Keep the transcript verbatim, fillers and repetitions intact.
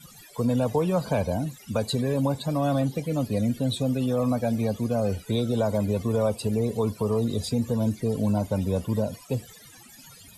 Con el apoyo a Jara, Bachelet demuestra nuevamente que no tiene intención de llevar una candidatura, desde que la candidatura de Bachelet hoy por hoy es simplemente una candidatura test.